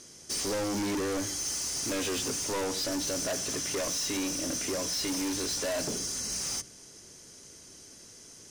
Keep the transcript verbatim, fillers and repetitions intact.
flow meter measures the flow, sends that back to the P L C, and the P L C uses that